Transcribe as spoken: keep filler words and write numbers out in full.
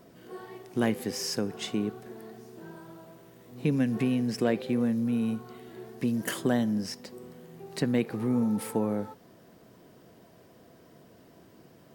Life is so cheap. Human beings like you and me being cleansed to make room for